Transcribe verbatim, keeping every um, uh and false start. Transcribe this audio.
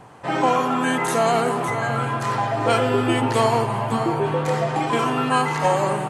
Hold me tight, let me go in my heart.